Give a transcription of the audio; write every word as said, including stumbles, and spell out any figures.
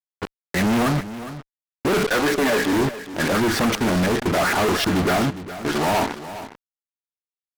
anyone? What if everything I do and every assumption I make about how it should be done is wrong?